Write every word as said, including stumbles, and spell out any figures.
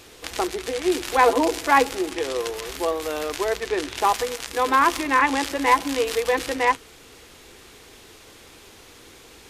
Something to eat. Well, who frightened you? Well, uh, where have you been? Shopping? No, Marjorie and I went to the matinee. We went to the matinee.